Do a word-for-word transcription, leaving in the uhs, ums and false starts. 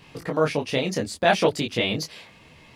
commercial chains and specialty chains.